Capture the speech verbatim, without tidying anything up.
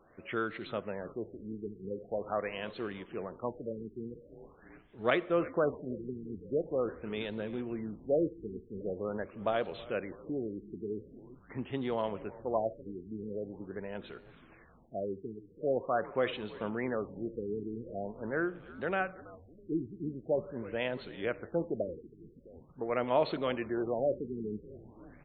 the church or something like this that you didn't know quite how to answer or you feel uncomfortable answering it, write those questions and get those to me, and then we will use those questions over our next Bible study series to go continue on with this philosophy of being able to give an answer. I uh, think four or five questions from Reno's group already, um, and they're they're not easy, easy questions to answer. You have to think about it. But what I'm also going to do is I'm also going to